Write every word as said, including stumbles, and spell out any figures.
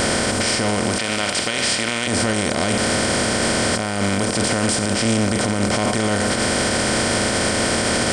show it within that space. You know what I mean? It's very, I, um, with the terms of the gene becoming popular,